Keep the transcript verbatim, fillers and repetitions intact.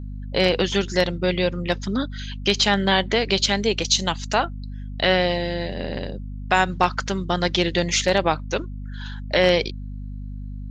Eee, özür dilerim, bölüyorum lafını. Geçenlerde, geçen değil, geçen hafta eee, ben baktım, bana geri dönüşlere baktım. Eee